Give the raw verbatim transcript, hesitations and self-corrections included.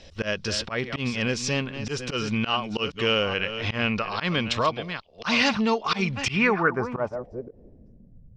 that despite being innocent, this does not look good, and I'm in trouble. I have no idea where this dress is.